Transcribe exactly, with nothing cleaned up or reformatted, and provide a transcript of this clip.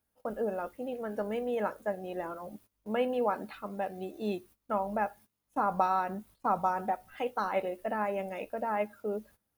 คนอื่นแล้วพี่นิกมันจะไม่มีหลังจากนี้แล้วน้องไม่มีวันทำแบบนี้อีกน้องแบบสาบานสาบานแบบให้ตายเลยก็ได้ยังไงก็ได้คือ